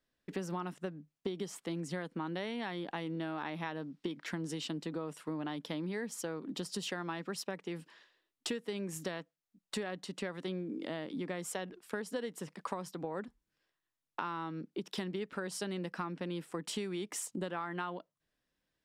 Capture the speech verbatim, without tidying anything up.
It was one of the biggest things here at Monday. I, I know I had a big transition to go through when I came here. So just to share my perspective, two things that to add to, to everything uh, you guys said. First, that it's across the board. Um, it can be a person in the company for two weeks that are now